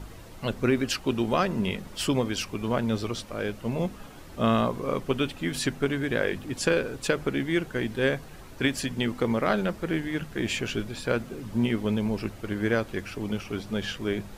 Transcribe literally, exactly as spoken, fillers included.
при відшкодуванні сума відшкодування зростає, тому податківці перевіряють. І це, ця перевірка йде тридцять днів камеральна перевірка, і ще шістдесят днів вони можуть перевіряти, якщо вони щось знайшли